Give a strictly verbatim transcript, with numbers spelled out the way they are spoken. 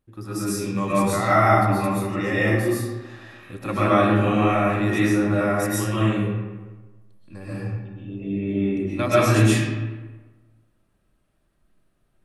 Coisas assim, novos carros, novos projetos. Eu trabalho numa empresa da Espanha, né? E, nossa, a gente